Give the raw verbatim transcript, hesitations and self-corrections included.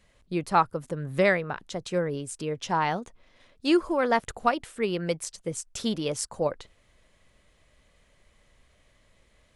You talk of them very much at your ease, dear child, you who are left quite free amidst this tedious court.